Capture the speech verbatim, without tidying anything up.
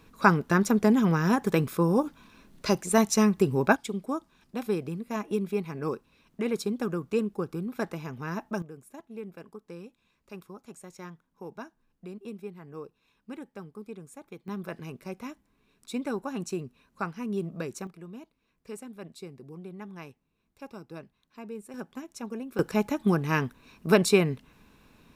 Khoảng tám trăm tấn hàng hóa từ thành phố Thạch Gia Trang, tỉnh Hồ Bắc, Trung Quốc đã về đến ga Yên Viên, Hà Nội. Đây là chuyến tàu đầu tiên của tuyến vận tải hàng hóa bằng đường sắt liên vận quốc tế thành phố Thạch Gia Trang, Hồ Bắc đến Yên Viên, Hà Nội mới được Tổng Công ty Đường sắt Việt Nam vận hành khai thác. Chuyến tàu có hành trình khoảng hai nghìn bảy trăm ki lô mét, thời gian vận chuyển từ bốn đến năm ngày. Theo thỏa thuận, hai bên sẽ hợp tác trong các lĩnh vực khai thác nguồn hàng, vận chuyển